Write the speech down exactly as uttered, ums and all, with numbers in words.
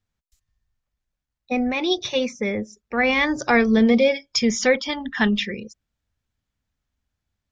In many cases, brands are limited to certain countries.